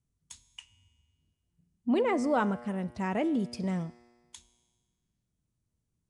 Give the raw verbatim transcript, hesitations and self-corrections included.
Muna zuwa makaranta ran Litinin.